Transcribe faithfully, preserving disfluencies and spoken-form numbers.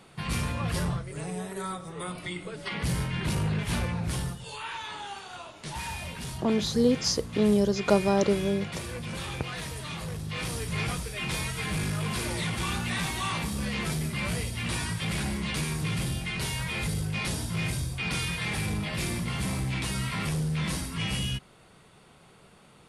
Он злится и не разговаривает.